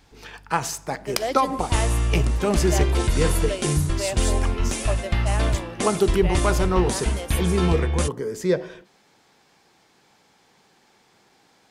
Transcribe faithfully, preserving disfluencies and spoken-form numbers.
Hasta que topa, entonces se convierte en sustancia. ¿Cuánto tiempo pasa? No lo sé. El mismo recuerdo que decía,